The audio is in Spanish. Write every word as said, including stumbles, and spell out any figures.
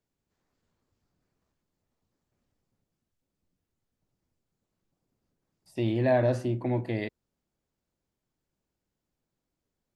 Sí, la verdad sí, como que